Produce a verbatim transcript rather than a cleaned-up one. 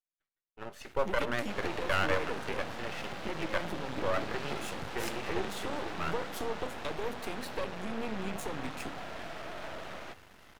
Non si può permettere di dare una spiegazione scientifica a tutto, altrimenti si riferisce al disumano. What sort of other things that we may need from the queue?